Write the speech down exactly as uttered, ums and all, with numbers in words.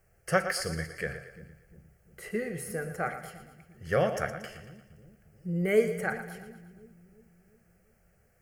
Tack så mycket. Tusen tack. Ja, tack. Nej, tack.